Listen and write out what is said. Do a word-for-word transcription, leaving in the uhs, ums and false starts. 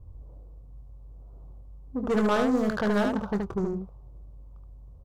Германия, Канада, хоккей.